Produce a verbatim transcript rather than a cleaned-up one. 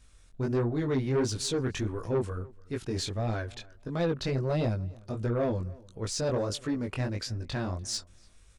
When their weary years of servitude were over, if they survived, they might obtain land of their own or settle as free mechanics in the towns.